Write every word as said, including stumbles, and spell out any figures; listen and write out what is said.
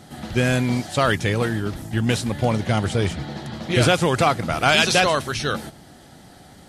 then sorry, Taylor, you're you're missing the point of the conversation. Because yeah. that's what we're talking about. I, He's I, a star for sure.